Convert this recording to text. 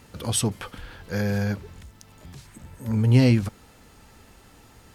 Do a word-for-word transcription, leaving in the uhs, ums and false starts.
osób mniej